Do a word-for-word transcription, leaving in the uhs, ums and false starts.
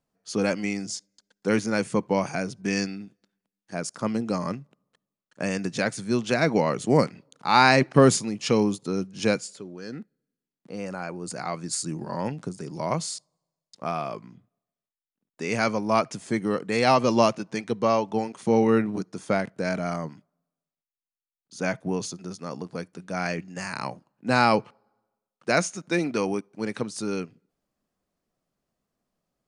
So that means Thursday Night Football has been, has come and gone, and the Jacksonville Jaguars won. I personally chose the Jets to win, and I was obviously wrong because they lost. Um, they have a lot to figure out. They have a lot to think about going forward with the fact that um, Zach Wilson does not look like the guy now. Now, that's the thing, though, when it comes to